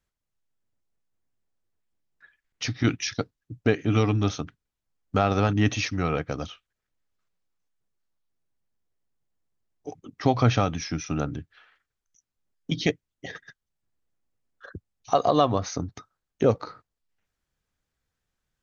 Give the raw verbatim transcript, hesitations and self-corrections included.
Çıkıyor, çık be, zorundasın. Merdiven yetişmiyor oraya kadar. O- Çok aşağı düşüyorsun yani. İki al- alamazsın. Yok.